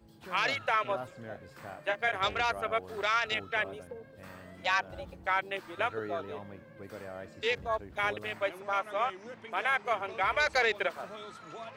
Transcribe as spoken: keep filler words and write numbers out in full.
भारी तामस जखन हमरा सबक उड़ान एकटा यात्री के कारणे विलंब भ गेल। टेक ऑफ काल में बैसबा सँ मना क हंगामा करैत रहल।